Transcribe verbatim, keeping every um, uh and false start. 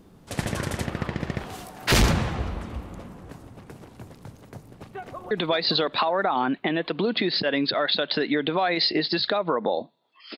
Your devices are powered on and that the Bluetooth settings are such that your device is discoverable.